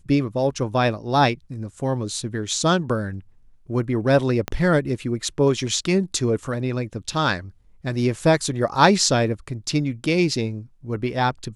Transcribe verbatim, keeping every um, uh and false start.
beam of ultraviolet light in the form of severe sunburn would be readily apparent if you expose your skin to it for any length of time, and the effects on your eyesight of continued gazing would be apt to